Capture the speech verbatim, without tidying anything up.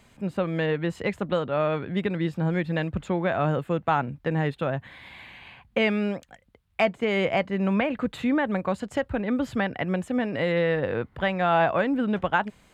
som øh, hvis Ekstrabladet og Weekendavisen havde mødt hinanden på toga og havde fået et barn, den her historie. Øhm, at, øh, at det normalt kutyme, at man går så tæt på en embedsmand, at man simpelthen øh, bringer øjenvidneberetning